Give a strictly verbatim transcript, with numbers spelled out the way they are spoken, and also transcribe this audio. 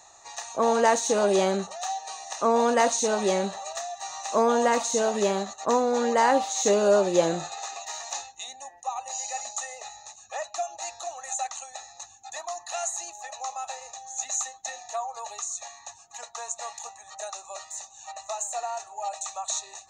on lâche rien, on lâche rien, on lâche rien, on lâche rien. Ils nous parlaient d'égalité, et comme des cons on les a crus. Démocratie, fais-moi marrer, si c'était le cas on l'aurait su. Que pèse notre bulletin de vote face à la loi du marché?